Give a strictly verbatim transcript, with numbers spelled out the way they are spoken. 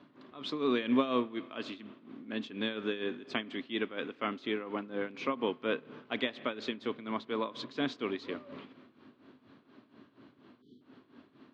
Absolutely, and well, we, as you mentioned there, the, the times we hear about the firms here are when they're in trouble, but I guess by the same token there must be a lot of success stories here.